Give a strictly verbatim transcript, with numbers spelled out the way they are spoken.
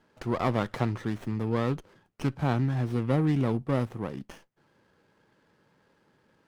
to other countries in the world, Japan has a very low birth rate.